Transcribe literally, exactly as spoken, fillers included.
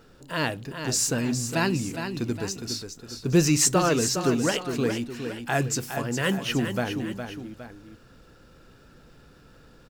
add the same value to the business. The busy stylist directly adds a financial value.